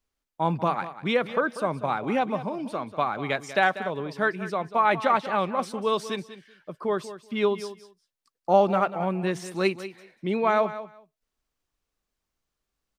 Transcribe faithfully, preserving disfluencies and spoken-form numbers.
on bye. We have Hurts on bye. We have Mahomes on bye. We got Stafford, although he's hurt, he's on bye. Josh Allen, Russell Wilson, of course, Fields, all not on this slate. Meanwhile,